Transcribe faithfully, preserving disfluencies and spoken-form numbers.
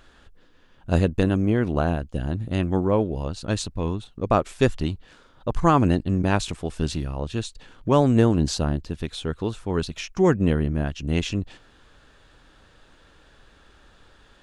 I had been a mere lad then, and Moreau was, I suppose, about fifty, a prominent and masterful physiologist, well known in scientific circles for his extraordinary imagination.